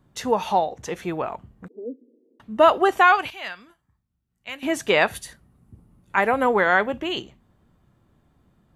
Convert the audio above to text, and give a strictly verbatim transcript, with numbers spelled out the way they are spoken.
to a halt, if you will. Mm-hmm. But without him and his gift, I don't know where I would be.